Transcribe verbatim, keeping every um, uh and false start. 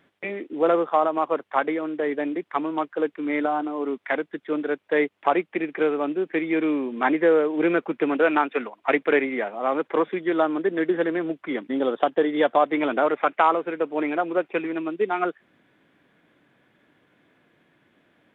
இவ்வளவு காலமாக ஒரு தடை ஒன்றை இதன்றி தமிழ் மக்களுக்கு மேலான ஒரு கருத்து சுதந்திரத்தை பறித்திருக்கிறது வந்து பெரிய ஒரு மனித உரிமை குற்றம் என்று நான் சொல்லுவேன். அடிப்படை ரீதியாக அதாவது ப்ரொசீஜர் வந்து நெடுகளுமே முக்கியம். நீங்கள் சட்ட ரீதியா பாத்தீங்கன்னா ஒரு சட்ட ஆலோசனை போனீங்கன்னா முதல் கேள்வினம் வந்து நாங்கள்